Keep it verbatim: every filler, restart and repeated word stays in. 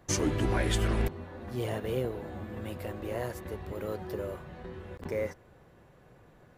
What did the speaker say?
Soy tu maestro. Ya veo, me cambiaste por otro. ¿Qué?